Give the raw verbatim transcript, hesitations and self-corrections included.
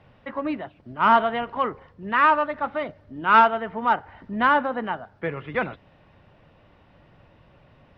de comidas, nada de alcohol, nada de café, nada de fumar, nada de nada. Pero si yo no...